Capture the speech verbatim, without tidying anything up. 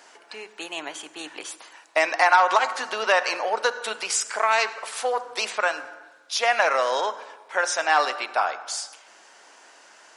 tüüpi inimesi Piiblist. And, and I would like to do that in order to describe four different general personality types.